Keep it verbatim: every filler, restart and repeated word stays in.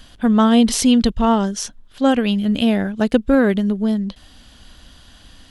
Her mind seemed to pause, fluttering in air like a bird in the wind.